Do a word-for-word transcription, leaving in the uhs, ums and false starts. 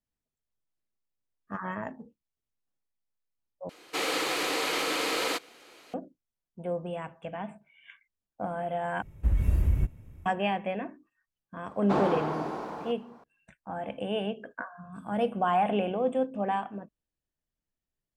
हाँ, जो भी है आपके पास। और अ, आगे आते हैं ना, हाँ उनको ले लो। ठीक। और एक अ, और एक वायर ले लो जो थोड़ा